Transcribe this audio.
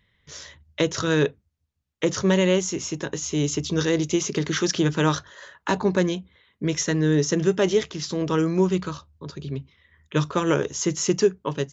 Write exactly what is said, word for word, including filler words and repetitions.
Être, heu, être mal à l'aise, c'est c'est un c'est c'est une réalité, c'est quelque chose qu'il va falloir accompagner, mais que ça ne ça ne veut pas dire qu'ils sont dans «le mauvais corps» entre guillemets. Leur corps le c'est c'est eux, en fait.